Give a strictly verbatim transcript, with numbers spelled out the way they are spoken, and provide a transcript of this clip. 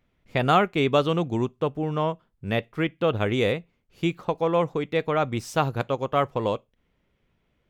সেনাৰ কেইবাজনো গুৰুত্বপূৰ্ণ নেতৃত্বধাৰীয়ে শিখসকলৰ সৈতে কৰা বিশ্বাসঘাতকতাৰ ফলত